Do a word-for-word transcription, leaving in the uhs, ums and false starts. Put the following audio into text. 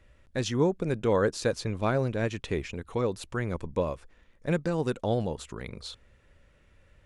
As you open the door, it sets in violent agitation a coiled spring up above, and a bell that almost rings.